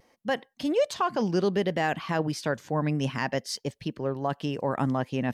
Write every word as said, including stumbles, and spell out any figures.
But can you talk a little bit about how we start forming the habits if people are lucky or unlucky enough